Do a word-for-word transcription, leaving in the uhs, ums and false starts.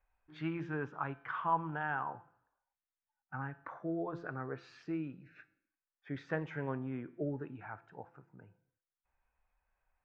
Jesus, I come now and I pause and I receive through centering on you all that you have to offer me.